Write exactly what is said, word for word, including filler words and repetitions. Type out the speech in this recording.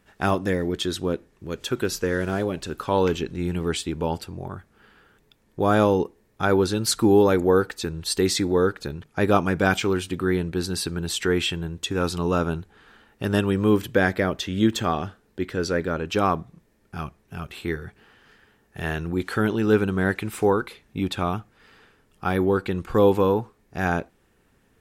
out there, which is what, what took us there. And I went to college at the University of Baltimore. While I was in school, I worked, and Stacy worked, and I got my bachelor's degree in business administration in two thousand eleven. And then we moved back out to Utah because I got a job out out here. And we currently live in American Fork, Utah. I work in Provo at